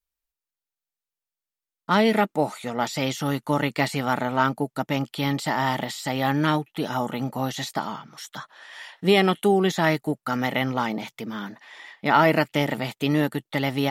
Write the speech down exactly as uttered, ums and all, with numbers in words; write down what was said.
Aira Pohjola seisoi korikäsivarrellaan kukkapenkkiensä ääressä ja nautti aurinkoisesta aamusta. Vieno tuuli sai kukkameren lainehtimaan, ja Aira tervehti nyökytteleviä